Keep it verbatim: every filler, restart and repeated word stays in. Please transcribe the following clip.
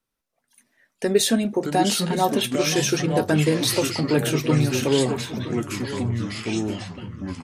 També són importants en altres processos independents dels complexos d'unió cel·lular.